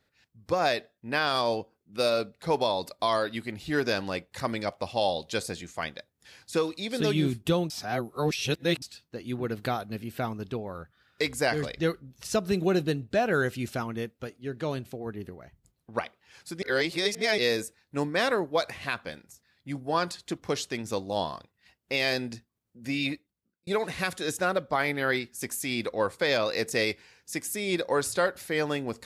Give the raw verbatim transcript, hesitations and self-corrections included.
But now the kobolds are, you can hear them like coming up the hall just as you find it. So even so though you don't have oh shit that you would have gotten if you found the door. Exactly. There, there, something would have been better if you found it, but you're going forward either way. Right. So the idea is no matter what happens, you want to push things along. And the you don't have to, it's not a binary succeed or fail. It's a succeed or start failing with